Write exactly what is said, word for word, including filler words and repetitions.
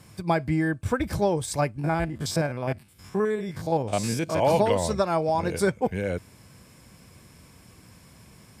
my beard pretty close, like ninety percent, like pretty close. I mean, it's uh, all closer gone. than I wanted yeah. to. Yeah.